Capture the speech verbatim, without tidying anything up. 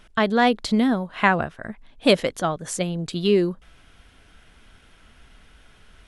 I'd like to know, however, if it's all the same to you.